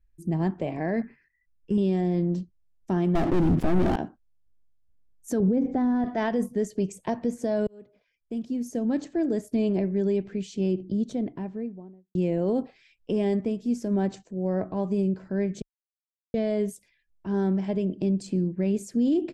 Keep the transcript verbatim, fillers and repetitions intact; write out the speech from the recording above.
not there, and find that winning formula. So with that, that is this week's episode. Thank you so much for listening. I really appreciate each and every one of you. And thank you so much for all the encouragements um, heading into race week.